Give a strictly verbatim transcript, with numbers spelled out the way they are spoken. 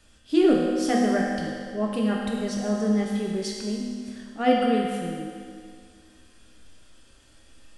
"Hugh," said the rector, walking up to his elder nephew briskly, "I grieve for you."